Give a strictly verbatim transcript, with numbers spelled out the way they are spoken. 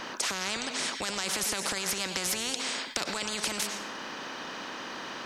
time when life is so crazy and busy, but when you can